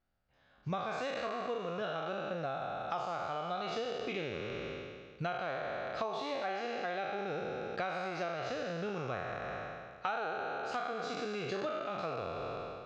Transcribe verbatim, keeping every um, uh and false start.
माखासे खाबुफोर मोननो हागोन होनना आसा खालामनानैसो फैदों, नाथाय खावसे आइजें आइलाखौनो गाज्रि जानायसो नुनो मोनबाय आरो साखोन सिखोननि जोबोद आंखाल दं।